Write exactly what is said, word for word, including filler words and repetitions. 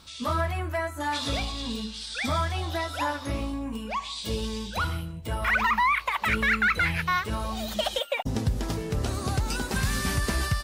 Morning bells are ringing, morning bells are ringing, ding dang dong, ding dang dong.